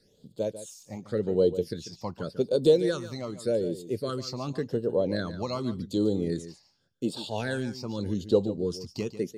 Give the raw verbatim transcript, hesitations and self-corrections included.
that's an incredible way to finish this podcast. But the only other thing I would say is, if I was Sri Lanka cricket right now, what I would be doing is is hiring someone whose job it was to get their